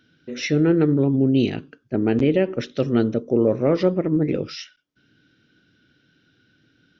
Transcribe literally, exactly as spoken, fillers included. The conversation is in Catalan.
Reaccionen amb l'amoníac, de manera que es tornen de color rosa vermellós.